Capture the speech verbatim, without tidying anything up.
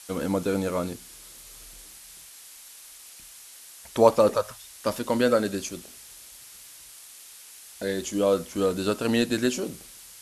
et ma dernière année. Toi, t'as, t'as, t'as fait combien d'années d'études? Et tu as, tu as déjà terminé tes études?